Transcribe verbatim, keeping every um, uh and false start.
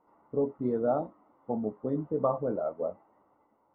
Propiedad como puente bajo el agua.